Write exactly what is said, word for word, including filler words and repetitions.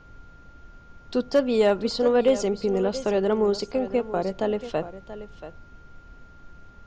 Tuttavia, vi sono vari esempi nella storia della musica in cui appare tale effetto.